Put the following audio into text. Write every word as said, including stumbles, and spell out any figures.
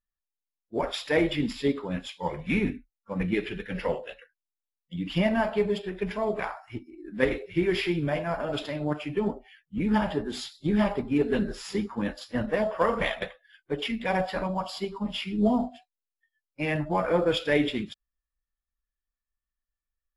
What staging sequence are you going to give to the control vendor? You cannot give this to the control guy. He, they, he or she may not understand what you're doing. You have to you have to give them the sequence, and they'll program it. But you've got to tell them what sequence you want and what other staging